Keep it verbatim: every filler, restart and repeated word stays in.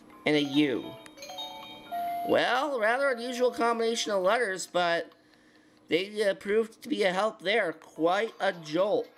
and a U. Well, rather unusual combination of letters, but they uh, proved to be a help there. Quite a jolt.